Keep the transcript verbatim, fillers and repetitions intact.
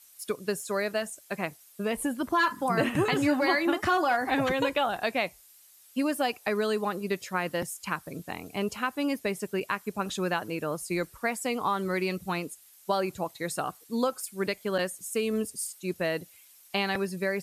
sto- the story of this? Okay. This is the platform. And you're wearing the color. I'm wearing the color. Okay. He was like, I really want you to try this tapping thing. And tapping is basically acupuncture without needles. So you're pressing on meridian points while you talk to yourself. Looks ridiculous, seems stupid. And I was very